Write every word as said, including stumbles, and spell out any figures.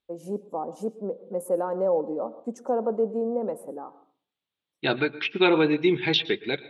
Jeep var. Jeep mesela ne oluyor? Küçük araba dediğin ne mesela? Ya ben küçük araba dediğim hatchback'ler.